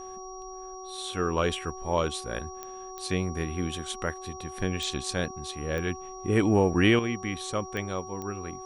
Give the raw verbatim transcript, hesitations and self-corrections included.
Sir Leicester paused then. Seeing that he was expected to finish his sentence, he added, "It will really be something of a relief